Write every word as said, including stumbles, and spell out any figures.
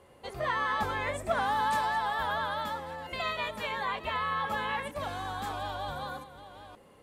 Flowers blow, minutes feel like hours.